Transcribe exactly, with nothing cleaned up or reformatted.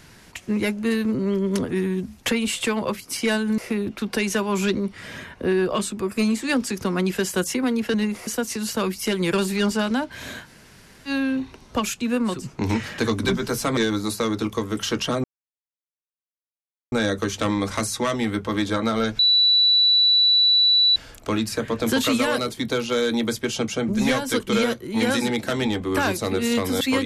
Jakby częścią oficjalnych tutaj założeń osób organizujących tą manifestację. Manifestacja została oficjalnie rozwiązana. Poszli we mocy. Mhm. Tylko gdyby te same zostały tylko wykrzyczane, jakoś tam hasłami wypowiedziane, ale policja potem znaczy pokazała ja, na Twitterze niebezpieczne przedmioty, ja, które ja, między innymi kamienie były tak, rzucane w stronę policji.